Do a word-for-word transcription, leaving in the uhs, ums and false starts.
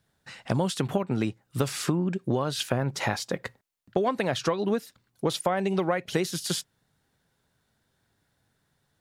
And most importantly, the food was fantastic. But one thing I struggled with was finding the right places to stay.